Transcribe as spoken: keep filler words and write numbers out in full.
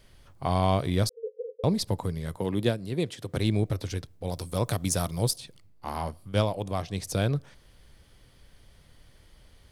A ja som veľmi spokojný. Ako ľudia, neviem, či to príjmú, pretože bola to veľká bizárnosť a veľa odvážnych scén.